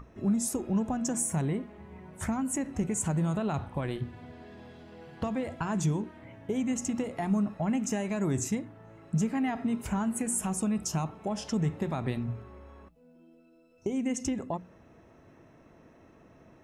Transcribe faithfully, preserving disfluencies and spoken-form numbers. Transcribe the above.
উনিশশো উনপঞ্চাশ সালে ফ্রান্সের থেকে স্বাধীনতা লাভ করে। তবে আজও এই দেশটিতে এমন অনেক জায়গা রয়েছে যেখানে আপনি ফ্রান্সের শাসনের ছাপ স্পষ্ট দেখতে পাবেন। এই দেশটির